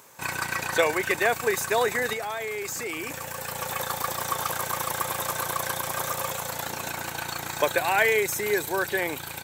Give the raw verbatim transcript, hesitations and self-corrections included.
So we can definitely still hear the I A C. But the I A C is working